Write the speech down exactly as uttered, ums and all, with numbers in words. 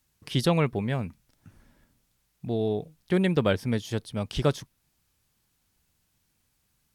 기정을 보면 뭐 뀨님도 말씀해 주셨지만 기가 죽